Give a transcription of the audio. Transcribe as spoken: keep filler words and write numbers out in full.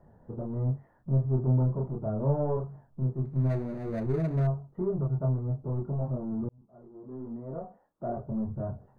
Yo también necesito un buen computador, necesito una buena diadema, ¿sí? Entonces también estoy como reuniendo algo de dinero para comenzar.